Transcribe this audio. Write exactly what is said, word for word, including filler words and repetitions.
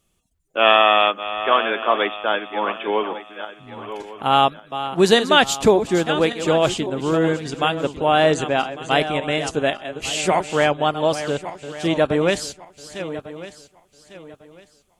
Um, going to the club each day is more enjoyable. Um, was there much talk during the week, Josh, in the rooms among the players about making amends for that shock round one loss to G W S?